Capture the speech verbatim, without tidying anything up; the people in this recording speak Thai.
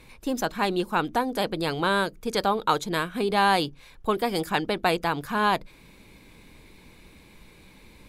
ทีมสาวไทยมีความตั้งใจเป็นอย่างมากที่จะต้องเอาชนะให้ได้ผลการแข่งขันเป็นไปตามคาด